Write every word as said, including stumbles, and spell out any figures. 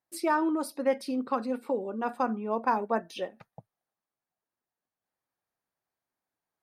iawn os byddet ti'n codi'r ffôn a ffonio pawb adre.